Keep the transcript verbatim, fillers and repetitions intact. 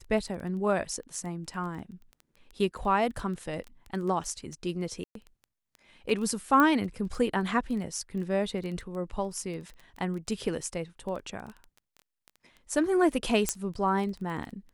better and worse at the same time. He acquired comfort and lost his dignity. It was a fine and complete unhappiness converted into a repulsive and ridiculous state of torture. Something like the case of a blind man